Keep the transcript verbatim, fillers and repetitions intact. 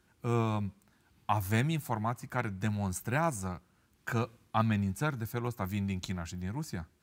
Avem informații care demonstrează că amenințări de felul ăsta vin din China și din Rusia?